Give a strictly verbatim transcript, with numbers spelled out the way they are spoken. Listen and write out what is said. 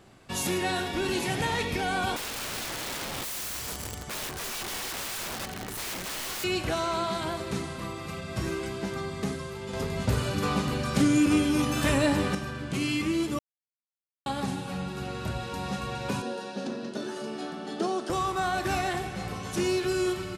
知らんぷりじゃないかいいか